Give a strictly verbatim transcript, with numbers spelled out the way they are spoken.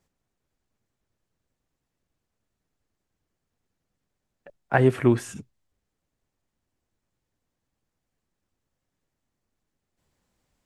اي فلوس.